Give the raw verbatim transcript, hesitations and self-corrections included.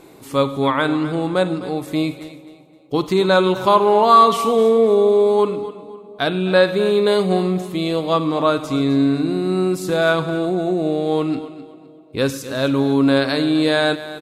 فك عنه من أفك. قتل الخراصون الذين هم في غمرة ساهون يسألون أيان